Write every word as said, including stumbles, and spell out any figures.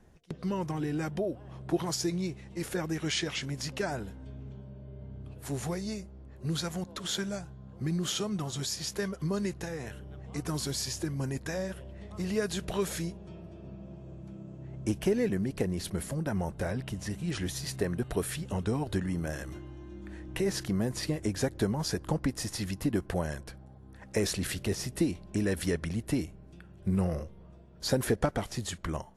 Équipement dans les labos pour enseigner et faire des recherches médicales. Vous voyez, nous avons tout cela, mais nous sommes dans un système monétaire. Et dans un système monétaire, il y a du profit. Et quel est le mécanisme fondamental qui dirige le système de profit en dehors de lui-même? Qu'est-ce qui maintient exactement cette compétitivité de pointe? Est-ce l'efficacité et la viabilité? Non, ça ne fait pas partie du plan.